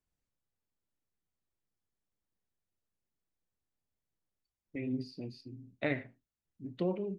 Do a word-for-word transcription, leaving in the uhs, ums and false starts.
Sim, sim, sim. É, todo,